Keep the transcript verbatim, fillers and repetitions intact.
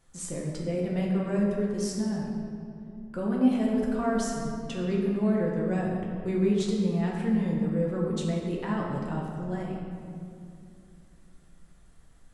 Sarah today to make a road through the snow. Going ahead with Carson to reconnoiter the road, we reached in the afternoon the river which made the outlet of the lake.